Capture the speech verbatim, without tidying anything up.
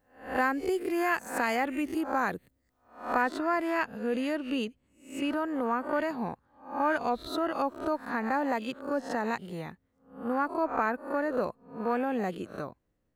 ᱯᱨᱟᱱᱛᱤᱠ ᱨᱮᱭᱟᱜ ᱥᱟᱭᱟᱨᱵᱤᱛᱷᱤ ᱯᱟᱨᱠ, ᱯᱟᱪᱣᱟ ᱨᱮᱭᱟᱜ ᱦᱟᱹᱲᱭᱟᱹᱨ ᱵᱤᱨ ᱥᱤᱨᱚᱱ ᱱᱚᱣᱟ ᱠᱚᱨᱮ ᱦᱚᱸ ᱦᱚᱲ ᱚᱯᱥᱚᱨ ᱚᱠᱛᱚ ᱠᱷᱟᱸᱰᱟᱣ ᱞᱟᱹᱜᱤᱫ ᱠᱚ ᱪᱟᱞᱟᱜ ᱜᱮᱭᱟ ᱱᱚᱣᱟ ᱠᱚ ᱯᱟᱨᱠ ᱠᱚᱨᱮ ᱫᱚ ᱵᱚᱞᱚᱱ ᱞᱟᱹᱜᱤᱫ ᱫᱚ᱾